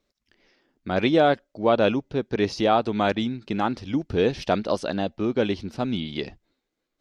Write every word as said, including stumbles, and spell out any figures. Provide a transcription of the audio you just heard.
María Guadalupe Preciado Marín, genannt Lupe, stammt aus einer bürgerlichen Familie.